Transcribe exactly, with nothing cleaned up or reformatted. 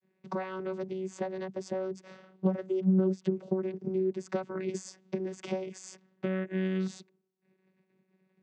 ground over these seven episodes. What are the most important new discoveries in this case? There is